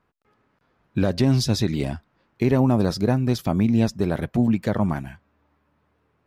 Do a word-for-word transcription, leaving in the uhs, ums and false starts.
La "gens Caecilia" era una de las grandes familias de la República romana.